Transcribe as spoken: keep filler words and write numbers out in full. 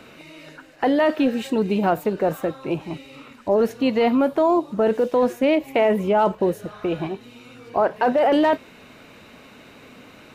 अल्लाह की खुशनुदी हासिल कर सकते हैं और उसकी रहमतों बरकतों से फैज़याब हो सकते हैं। और अगर अल्लाह